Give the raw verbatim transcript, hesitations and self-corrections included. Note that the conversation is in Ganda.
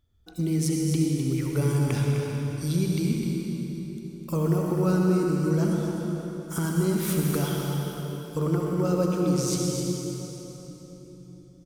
n'ez'eddiini mu Uganda. Yidi olunaku lw'ameerulula, ameefuga olunaku lw'abajulizi.